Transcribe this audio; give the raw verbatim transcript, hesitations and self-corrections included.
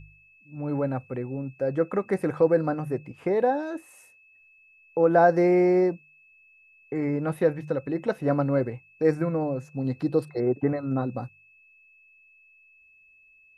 Muy buena pregunta. Yo creo que es el joven manos de tijeras o la de, eh, no sé si has visto la película, se llama Nueve. Es de unos muñequitos que tienen un alma.